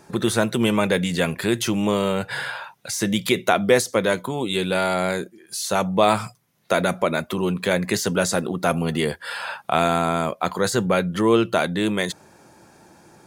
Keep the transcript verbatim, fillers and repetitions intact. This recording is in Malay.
Putusan tu memang dah dijangka, cuma sedikit tak best pada aku ialah Sabah tak dapat nak turunkan kesebelasan utama dia. Uh, aku rasa Badrul tak ada match